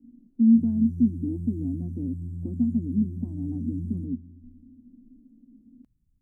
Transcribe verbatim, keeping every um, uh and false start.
新冠病毒肺炎呢，给国家和人民带来了严重的